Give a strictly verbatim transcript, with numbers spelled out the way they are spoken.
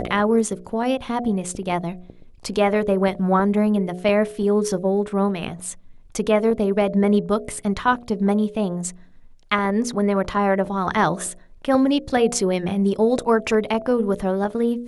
hours of quiet happiness together. Together they went wandering in the fair fields of old romance. Together they read many books and talked of many things. And when they were tired of all else, Kilmeny played to him, and the old orchard echoed with her lovely